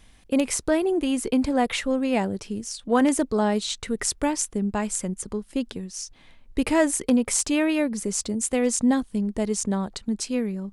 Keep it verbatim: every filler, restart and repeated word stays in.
In explaining these intellectual realities, one is obliged to express them by sensible figures, because in exterior existence there is nothing that is not material.